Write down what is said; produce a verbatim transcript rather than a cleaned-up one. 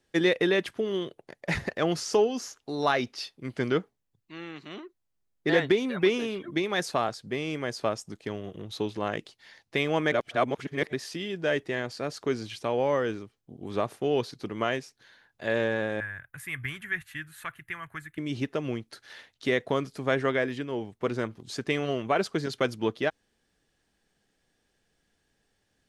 Ele, é- ele é tipo um. É um Souls Light, entendeu? Uhum. Ele é É, bem, é muito bem, antigo. bem mais fácil, bem mais fácil do que um, um Souls-like. Tem uma mega uma mecânica crescida, e tem essas coisas de Star Wars, usar força e tudo mais. É, assim, é bem divertido, só que tem uma coisa que me irrita muito, que é quando tu vai jogar ele de novo. Por exemplo, você tem um, várias coisinhas pra desbloquear.